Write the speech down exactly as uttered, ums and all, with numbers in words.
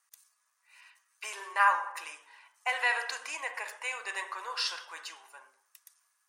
Pil naucli, el veva tuttina cartiu dad enconuscher quei giuven.